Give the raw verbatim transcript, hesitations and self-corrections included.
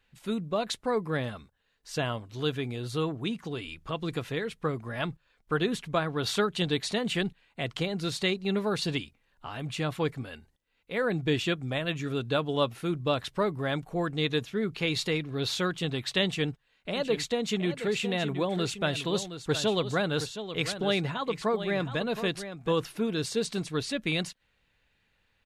Food Bucks program. Sound Living is a weekly public affairs program produced by Research and Extension at Kansas State University. I'm Jeff Wickman. Aaron Bishop, manager of the Double Up Food Bucks program, coordinated through K-State Research and Extension, and Extension and Nutrition and, and Wellness Nutrition Specialist and Wellness Priscilla Brennis Priscilla explained how the program benefits how the program both food assistance recipients